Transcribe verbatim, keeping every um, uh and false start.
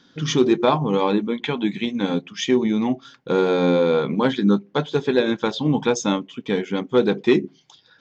touché au départ. Alors les bunkers de green euh, touchés oui ou non, euh, moi je les note pas tout à fait de la même façon. Donc là c'est un truc que je vais un peu adapter.